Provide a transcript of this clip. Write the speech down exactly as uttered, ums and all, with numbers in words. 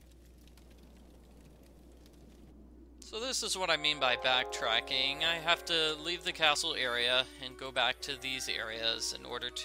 So this is what I mean by backtracking. I have to leave the castle area and go back to these areas in order